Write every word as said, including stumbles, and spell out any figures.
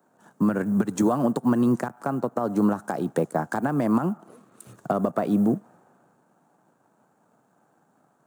berjuang untuk meningkatkan total jumlah K I P K. Karena memang uh, Bapak Ibu,